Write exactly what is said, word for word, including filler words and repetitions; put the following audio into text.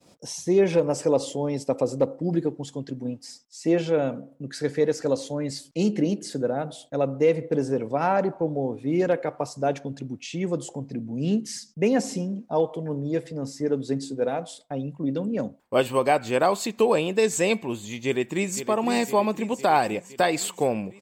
seja nas relações da Fazenda Pública com os contribuintes, seja no que se refere às relações entre entes federados, ela deve preservar e promover a capacidade contributiva dos contribuintes, bem assim a autonomia financeira dos entes federados, aí incluída a União. O advogado-geral citou ainda exemplos de diretrizes para uma reforma tributária, tais como